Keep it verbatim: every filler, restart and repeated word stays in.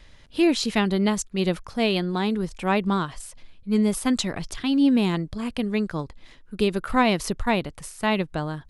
Here she found a nest made of clay and lined with dried moss, and in the center a tiny man, black and wrinkled, who gave a cry of surprise at the sight of Bella.